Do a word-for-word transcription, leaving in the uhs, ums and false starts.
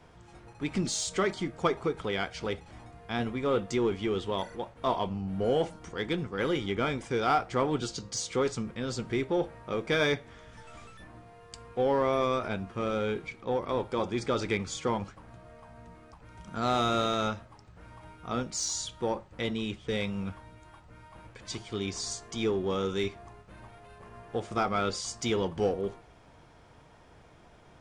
We can strike you quite quickly, actually. And we gotta deal with you as well. What? Oh, a Morph Brigand? Really? You're going through that trouble just to destroy some innocent people? Okay. Aura and Purge. Or oh god, these guys are getting strong. Uh, I don't spot anything particularly steel-worthy. Or for that matter, steal a ball.